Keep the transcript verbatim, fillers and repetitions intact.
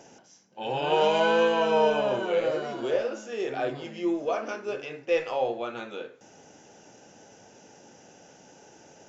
Oh, very well said. I give you one hundred and ten out of one hundred.